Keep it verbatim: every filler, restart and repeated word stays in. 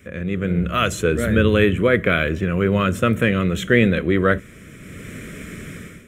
And even us as right. middle-aged white guys, you know, we want something on the screen that we recognize.